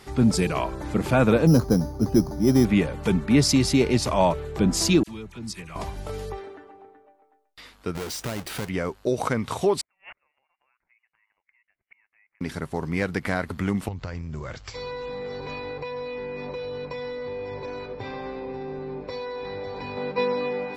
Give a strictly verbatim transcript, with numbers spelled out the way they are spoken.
punt z a. Vir verdere inligting besoek w w w punt b c c s a punt co punt z a. Dit is tyd vir jou oggend gods. Die Gereformeerde Kerk Bloemfontein Noord.